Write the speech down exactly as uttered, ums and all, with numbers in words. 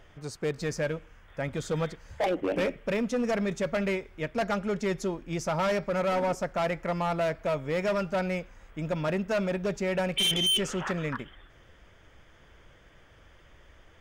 Spare చేశారు. Thank you so much. Premchand గారు మీరు చెప్పండి, ఎట్లా కంక్లూడ్ చేయొచ్చు ఈ సహాయ పునరావాస కార్యక్రమాల యొక్క వేగవంతాన్ని ఇంకా మరింత మెరుగ్గా చేయడానికి మీరు ఇచ్చే సూచనలు ఏంటి?